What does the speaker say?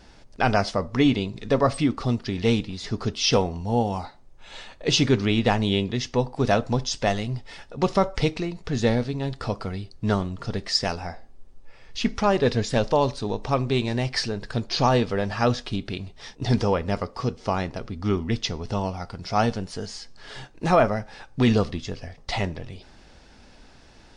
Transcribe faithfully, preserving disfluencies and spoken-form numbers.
And as for breeding, there were few country ladies who could shew more. She could read any English book without much spelling, but for pickling, preserving, and cookery, none could excel her. She prided herself also upon being an excellent contriver in housekeeping, though I never could find that we grew richer with all her contrivances. However, we loved each other tenderly.